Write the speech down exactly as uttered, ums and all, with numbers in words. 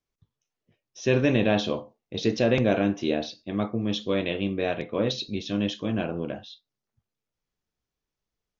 Zer den eraso, ezetzaren garrantziaz, emakumezkoen egin beharrekoez, gizonezkoen arduraz.